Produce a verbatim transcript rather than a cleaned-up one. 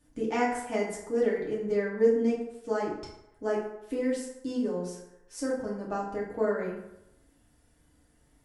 The axe heads glittered in their rhythmic flight, like fierce eagles circling about their quarry.